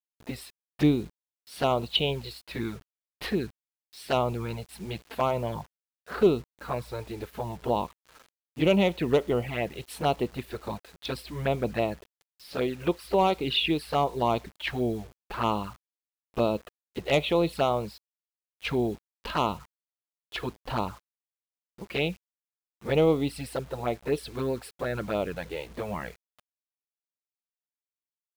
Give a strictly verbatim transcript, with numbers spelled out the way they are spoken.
this do sound changes to t sound when it's mid-final h consonant in the formal block. You don't have to wrap your head, it's not that difficult, just remember that. So it looks like it should sound like 조, 다, but it actually sounds 좋다, 좋다. Okay? Whenever we see something like this, we'll explain about it again, don't worry.